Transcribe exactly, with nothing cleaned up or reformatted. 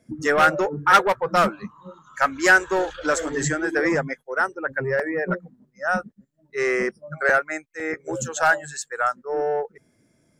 llevando agua potable, cambiando las condiciones de vida, mejorando la calidad de vida de la comunidad. Eh, realmente muchos años esperando